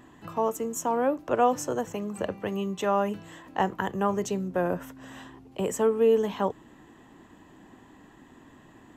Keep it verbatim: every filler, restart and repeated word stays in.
causing sorrow, but also the things that are bringing joy, um, acknowledging both. It's a really helpful